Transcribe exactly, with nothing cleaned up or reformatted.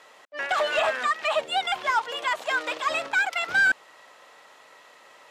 ¡Caliéntame! ¡Tienes la obligación de calentarme más!